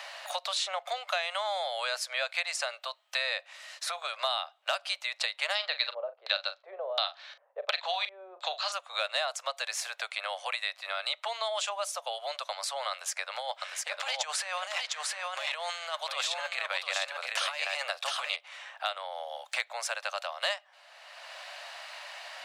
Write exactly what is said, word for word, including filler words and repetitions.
今年の今回のお休みはケリーさんにとってすごくまあラッキーって言っちゃいけないんだけどもラッキーだったっていうのは、やっぱりこういうこう家族がね集まったりする時のホリデーっていうのは日本のお正月とかお盆とかもそうなんですけども、やっぱり女性はね女性はねいろんなことをしなければいけないということで大変だ。特にあの結婚された方はね